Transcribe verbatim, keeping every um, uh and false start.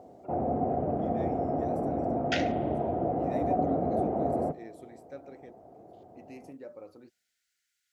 Y de ahí ya está lista. Y de ahí dentro de la aplicación puedes eh, solicitar tarjeta. Y te dicen ya para solicitar